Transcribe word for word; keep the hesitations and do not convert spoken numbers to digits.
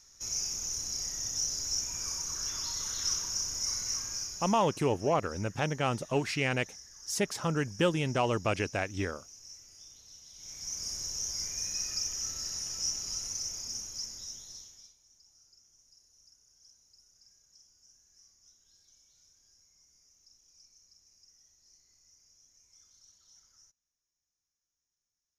A molecule of water in the Pentagon's oceanic six hundred billion dollars budget that year.